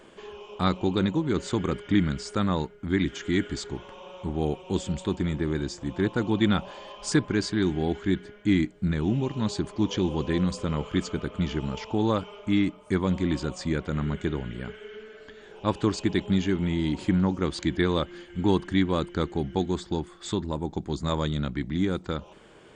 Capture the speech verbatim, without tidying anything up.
A кога неговиот собрат Климент станал велички епископ во осумстотини деветдесет и трета година, се преселил во Охрид и неуморно се вклучил во дејноста на Охридската книжевна школа и евангелизацијата на Македонија. Авторските книжевни и химнографски дела го откриваат како богослов со длабоко познавање на Библијата,